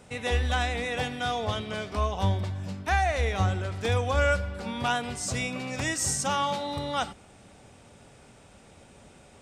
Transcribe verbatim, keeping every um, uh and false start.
They're late and I wanna go home. Hey, all of the workmen sing this song.